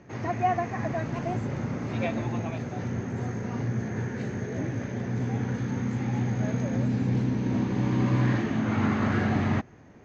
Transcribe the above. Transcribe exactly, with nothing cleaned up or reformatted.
Cadê a da, da cabeça? Fica aí que eu vou contar mais tarde.